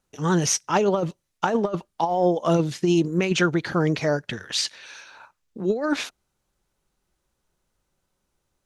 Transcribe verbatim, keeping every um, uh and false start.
honest, I love I love all of the major recurring characters. Worf